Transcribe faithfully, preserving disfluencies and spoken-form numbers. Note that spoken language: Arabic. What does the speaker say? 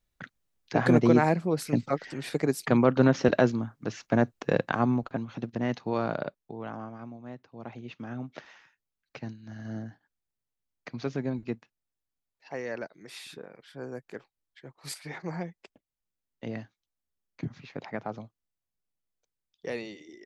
بتاع ممكن أحمد اكون عيد. عارفه بس مش كان فاكر مش فاكر اسمه. كان برضه نفس الأزمة، بس بنات عمه كان مخلف بنات، هو ولما عمه مات هو راح يعيش معاهم. كان كان مسلسل جامد جدا. الحقيقة لا، مش مش هذاكره، مش هكون صريح معاك. ايه، كان في شوية حاجات عظمة. يعني